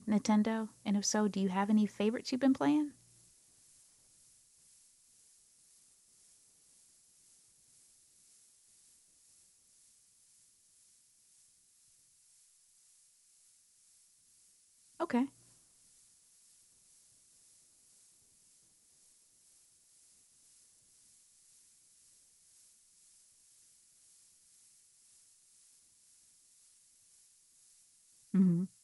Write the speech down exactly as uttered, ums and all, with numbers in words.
Nintendo? And if so, do you have any favorites you've been playing? Okay. Mhm.